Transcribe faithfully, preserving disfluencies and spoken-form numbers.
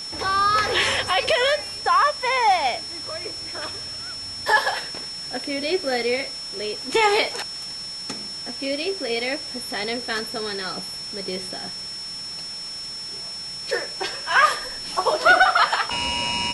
Oh, I couldn't stop it! Recording stuff. A few days later, late, damn it! A few days later, Poseidon found someone else, Medusa.